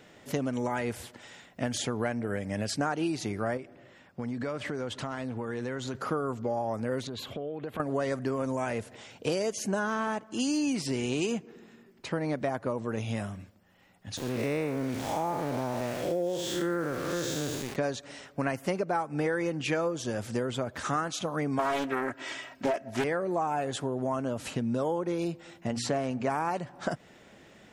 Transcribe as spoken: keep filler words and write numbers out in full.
Him in life and surrendering. And it's not easy, right? When you go through those times where there's a curveball and there's this whole different way of doing life, it's not easy turning it back over to Him. And so because when I think about Mary and Joseph, there's a constant reminder that their lives were one of humility and saying, God,